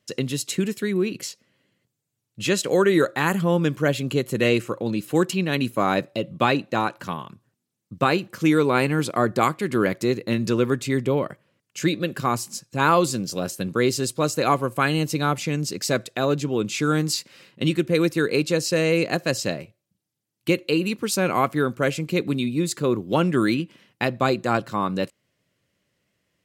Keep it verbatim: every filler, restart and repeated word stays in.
in just two to three weeks. Just order your at-home impression kit today for only fourteen ninety-five at Byte dot com. Byte clear liners are doctor-directed and delivered to your door. Treatment costs thousands less than braces, plus they offer financing options, accept eligible insurance, and you could pay with your H S A, F S A. Get eighty percent off your impression kit when you use code WONDERY at Byte dot com. That's